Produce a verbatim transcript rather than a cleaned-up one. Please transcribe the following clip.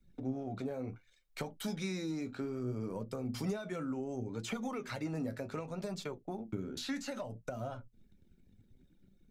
그냥 격투기 그 어떤 분야별로 최고를 가리는 약간 그런 콘텐츠였고 그 실체가 없다.